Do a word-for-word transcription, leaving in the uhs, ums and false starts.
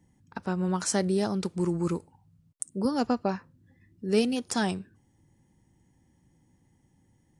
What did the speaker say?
apa memaksa dia untuk buru-buru. Gue gak apa-apa. They need time.